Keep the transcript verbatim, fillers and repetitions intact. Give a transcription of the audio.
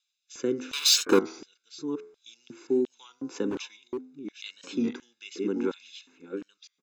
Svenska Info Cemetery, T two Basement Drive,